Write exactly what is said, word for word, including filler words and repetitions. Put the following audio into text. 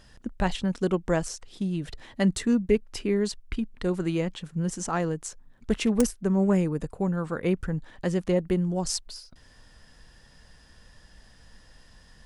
The passionate little breast heaved, and two big tears peeped over the edge of Melissa's eyelids, but she whisked them away with the corner of her apron as if they had been wasps.